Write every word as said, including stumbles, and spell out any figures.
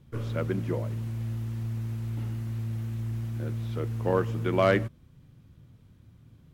have enjoyed. It's, of course, a delight